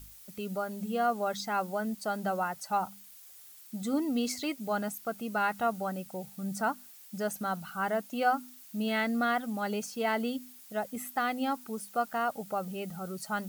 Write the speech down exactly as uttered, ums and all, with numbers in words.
कटिबन्धीय वर्षावन चन्दवा छ, जुन मिश्रित वनस्पतिबाट बनेको हुन्छ जसमा भारतीय, म्यानमार, मलेसियाली र स्थानीय पुष्पका उपभेदहरू छन्।